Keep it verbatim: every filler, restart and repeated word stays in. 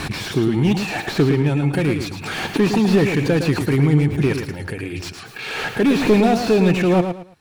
нить к современным корейцам. То есть нельзя считать их прямыми предками корейцев. Корейская нация начала